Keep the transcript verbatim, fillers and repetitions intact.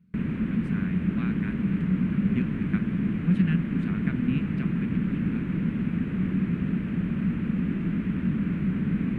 ทรายหรือว่าการเยอะนะครับเพราะฉะนั้นอุตสาหกรรมนี้จำเป็นอย่างยิ่งครับ